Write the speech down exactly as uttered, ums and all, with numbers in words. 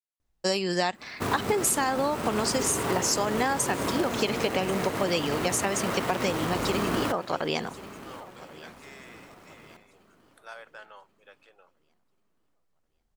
puedo ayudar. ¿Has pensado, conoces las zonas aquí o quieres que te hable un poco de ello? ¿Ya sabes en qué parte de Lima quieres vivir o todavía no? No, mira que, eh, la verdad no, mira que no.